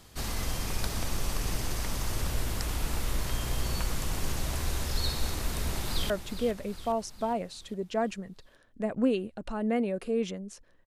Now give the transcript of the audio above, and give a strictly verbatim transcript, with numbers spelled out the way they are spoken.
To give a false bias to the judgment that we, upon many occasions,